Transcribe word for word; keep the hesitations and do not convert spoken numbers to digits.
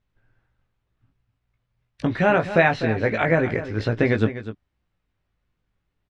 I'm kind of fascinated. I, I got to get to this. I think it's a